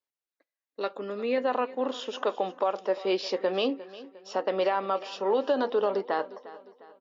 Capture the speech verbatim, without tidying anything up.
L'economia de recursos que comporta fer eixe camí s'ha de mirar amb absoluta naturalitat.